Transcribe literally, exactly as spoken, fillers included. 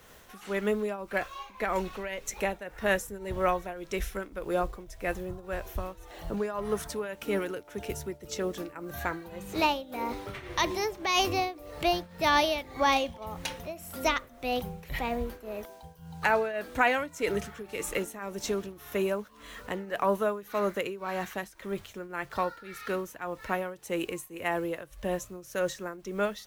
of women. We all get, get on great together. Personally, we're all very different, but we all come together in the workforce. And we all love to work here at Little Crickets with the children and the families. Layla, I just made a big giant robot. This that big, very big. Our priority at Little Crickets is how the children feel, and although we follow the E Y F S curriculum like all preschools, our priority is the area of personal, social and emotional